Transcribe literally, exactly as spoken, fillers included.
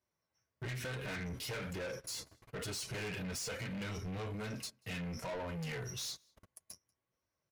Refit and Kvyat participated in the second new movement in following years.